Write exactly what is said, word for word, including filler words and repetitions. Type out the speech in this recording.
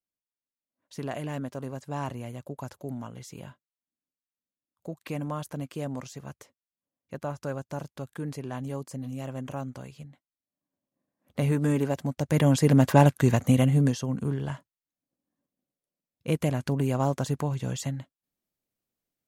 Sillä eläimet olivat vääriä ja kukat kummallisia. Kukkien maasta ne kiemursivat ja tahtoivat tarttua kynsillään Joutsenen järven rantoihin. Ne hymyilivät, mutta pedon silmät välkkyivät niiden hymysuun yllä. Etelä tuli ja valtasi pohjoisen.